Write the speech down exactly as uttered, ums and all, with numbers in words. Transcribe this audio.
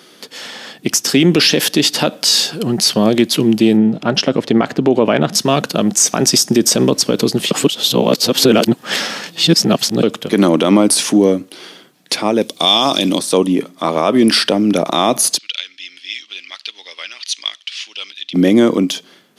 extrem beschäftigt hat. Und zwar geht es um den Anschlag auf den Magdeburger Weihnachtsmarkt am zwanzigsten Dezember zweitausendvier. Genau, damals fuhr Taleb A., ein aus Saudi-Arabien stammender Arzt, mit einem B M W über den Magdeburger Weihnachtsmarkt, fuhr damit in die Menge und